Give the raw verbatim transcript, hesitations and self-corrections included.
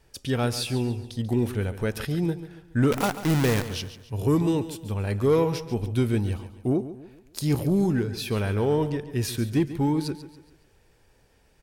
Respiration qui gonfle la poitrine, le A émerge, remonte dans la gorge pour devenir O, qui roule sur la langue et se dépose